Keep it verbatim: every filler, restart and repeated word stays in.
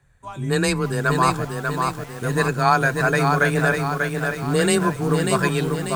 நினைவு தினமாக எதிர்கால தலைமுறையினர் முறையினர் நினைவு கூறும் வகையில்